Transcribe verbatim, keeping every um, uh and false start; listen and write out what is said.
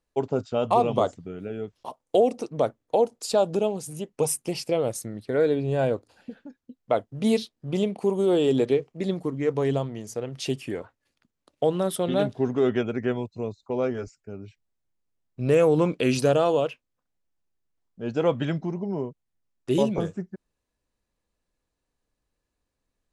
Orta çağ Abi bak, draması böyle yok. orta bak orta çağ draması deyip basitleştiremezsin bir kere. Öyle bir dünya yok. Bak, bir bilim kurgu üyeleri, bilim kurguya bayılan bir insanım, çekiyor. Ondan sonra Bilim kurgu ögeleri Game of Thrones. Kolay gelsin kardeşim. ne oğlum, ejderha var Ejderha bilim kurgu mu? değil mi? Fantastik